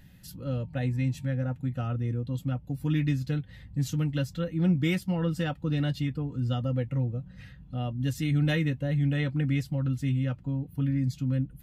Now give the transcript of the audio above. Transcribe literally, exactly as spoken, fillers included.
Price range में अगर आप कोई कार दे रहे हो तो उसमें आपको fully digital instrument cluster even base model से आपको देना चाहिए तो ज़्यादा बेटर होगा। जैसे Hyundai देता है, Hyundai अपने बेस मॉडल से ही आपको फुली इंस्ट्रूमेंट